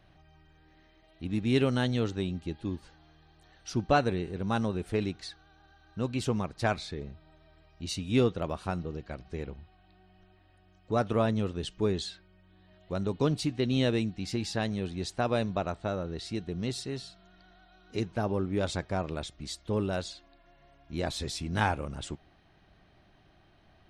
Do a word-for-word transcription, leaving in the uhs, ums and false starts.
Y vivieron años de inquietud. Su padre, hermano de Félix, no quiso marcharse y siguió trabajando de cartero. Cuatro años después, cuando Conchi tenía veintiséis años y estaba embarazada de siete meses, Eta volvió a sacar las pistolas y asesinaron a su